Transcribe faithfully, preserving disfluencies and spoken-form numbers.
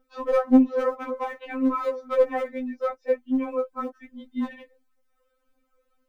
Организация Объединенных Наций недели